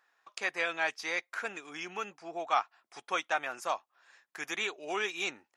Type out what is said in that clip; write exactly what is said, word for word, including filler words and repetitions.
어떻게 대응할지에 큰 의문 부호가 붙어 있다면서 그들이 올인,